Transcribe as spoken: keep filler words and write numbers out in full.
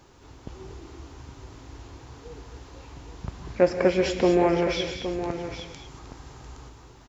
расскажи что можешь